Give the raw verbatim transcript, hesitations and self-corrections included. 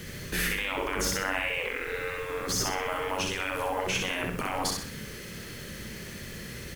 obecnej są możliwe wyłącznie prawosławne.